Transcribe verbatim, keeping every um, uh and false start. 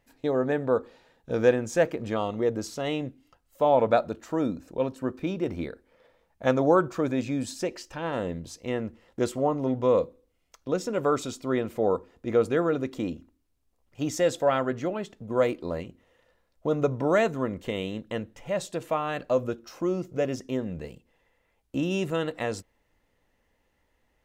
You'll remember that in Second John we had the same thought about the truth. Well, it's repeated here. And the word truth is used six times in this one little book. Listen to verses three and four because they're really the key. He says, "For I rejoiced greatly when the brethren came and testified of the truth that is in thee, even as